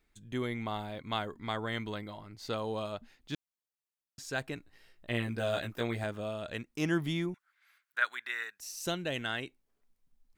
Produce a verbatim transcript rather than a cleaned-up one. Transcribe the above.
doing my my my rambling on. So uh, just a second, and uh, and then we have uh, an interview that we did Sunday night